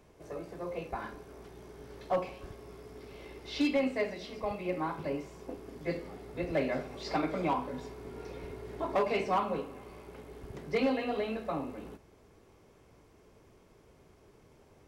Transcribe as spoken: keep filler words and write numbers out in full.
So he says, okay, fine. Okay. She then says that she's going to be at my place a bit, bit later. She's coming from Yonkers. Okay, so I'm waiting. Ding-a-ling-a-ling, the phone rings.